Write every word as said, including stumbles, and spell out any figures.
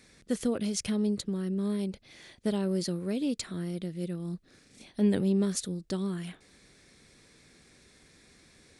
The thought has come into my mind that I was already tired of it all, and that we must all die.